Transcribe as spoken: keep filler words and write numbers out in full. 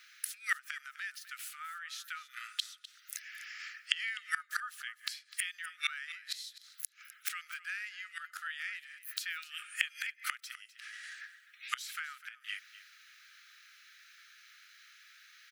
forth in the midst of fiery stones. You were perfect in your ways, from the day you were created till iniquity was found in you.